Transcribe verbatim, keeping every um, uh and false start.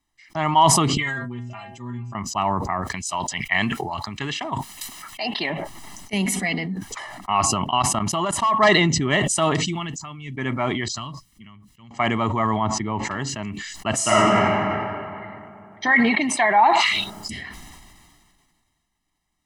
And I'm also here with uh, Jordan from Flower Power Consulting, and welcome to the show. Thank you. Thanks, Brandon. Awesome. Awesome. So let's hop right into it. So if you want to tell me a bit about yourself, you know, don't fight about whoever wants to go first, and let's start. Jordan, you can start off.